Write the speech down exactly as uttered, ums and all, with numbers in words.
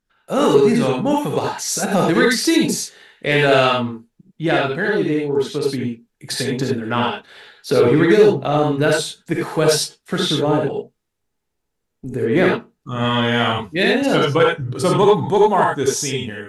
"Oh, these are Morphobots. I thought they were extinct." And um, yeah, apparently they were supposed to be extinct, and they're not. So here we go. Um, that's the quest for survival. There you go. Oh yeah. Yeah. So, but so book, bookmark this scene here.